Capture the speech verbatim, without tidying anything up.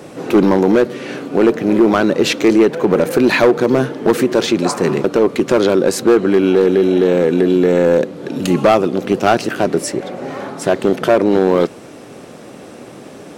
المنظومات، ولكن اليوم عندنا اشكاليات كبرى في الحوكمه وفي ترشيد الاستهلاك. كي ترجع الاسباب لبعض الانقطاعات اللي قاعده تصير، ساعه كي نقارنوا